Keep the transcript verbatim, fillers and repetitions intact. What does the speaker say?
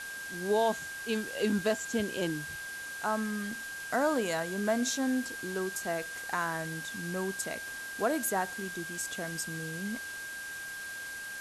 worth in investing in? Um, earlier you mentioned low-tech and no-tech. What exactly do these terms mean?